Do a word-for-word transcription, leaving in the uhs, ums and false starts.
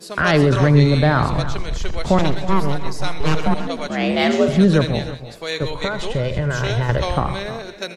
I was ringing the bell. Point User and I had a talk.